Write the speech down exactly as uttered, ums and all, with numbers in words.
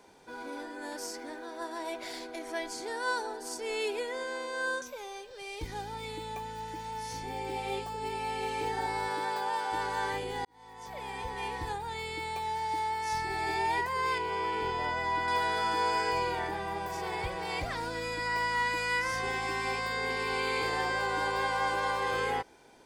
In the sky, if I don't see you, take me higher, take me higher, take me higher, take me higher, take me higher, take me higher.